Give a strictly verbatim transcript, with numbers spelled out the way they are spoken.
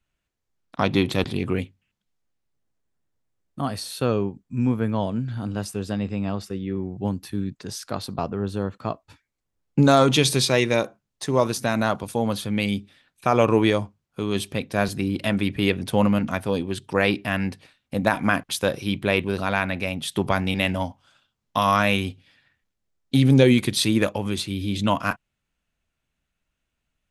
I do totally agree. Nice. So moving on, unless there's anything else that you want to discuss about the Reserve Cup. No, just to say that two other standout performers for me, Thalo Rubio, who was picked as the M V P of the tournament. I thought he was great. And in that match that he played with Galan against Tupan Dineno, I, even though you could see that obviously he's not at